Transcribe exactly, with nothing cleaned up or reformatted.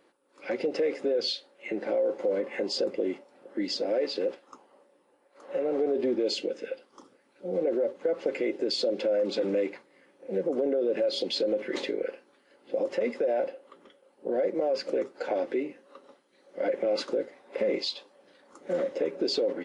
I can take this in PowerPoint and simply resize it, and I'm going to do this with it. I'm going to rep replicate this sometimes and make kind of a window that has some symmetry to it. So I'll take that, right mouse click, copy, right mouse click, paste. And I'll take this over